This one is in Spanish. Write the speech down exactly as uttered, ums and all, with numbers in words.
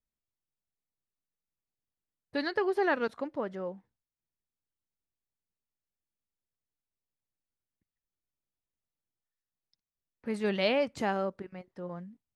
Entonces, ¿no te gusta el arroz con pollo? Pues yo le he echado pimentón.